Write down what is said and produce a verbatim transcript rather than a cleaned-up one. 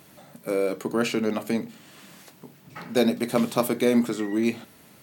uh, progression, and I think then it became a tougher game because we